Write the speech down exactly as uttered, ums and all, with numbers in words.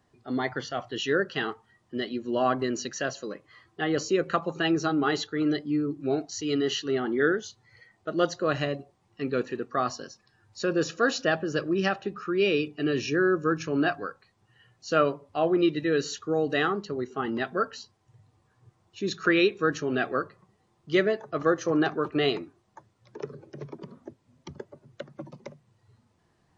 a Microsoft Azure account and that you've logged in successfully. Now you'll see a couple things on my screen that you won't see initially on yours, but let's go ahead and go through the process. So this first step is that we have to create an Azure virtual network. So all we need to do is scroll down till we find networks, choose create virtual network, give it a virtual network name.